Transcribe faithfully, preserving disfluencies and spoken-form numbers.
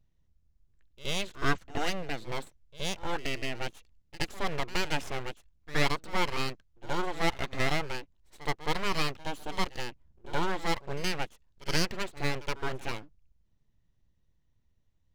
Ease of doing business E O D B ਵਿੱਚ ਇੱਕ ਸੌ ਨੱਬੇ ਦੇਸ਼ਾਂ ਵਿੱਚ ਭਾਰਤ ਦਾ ਰੈਂਕ ਦੋ ਹਜ਼ਾਰ ਅਠਾਰਾਂ ਦੇ ਸਤੱਤਰਵੇਂ ਰੈਂਕ ਤੋਂ ਸੁਧਰ ਕੇ ਦੋ ਹਜ਼ਾਰ ਉੱਨੀ ਵਿੱਚ ਤ੍ਰੇਹਠਵੇਂ ਸਥਾਨ ਤੇ ਪਹੁੰਚਾ।